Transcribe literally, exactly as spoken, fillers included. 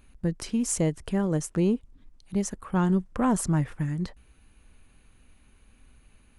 But he said carelessly, "It is a crown of brass, my friend."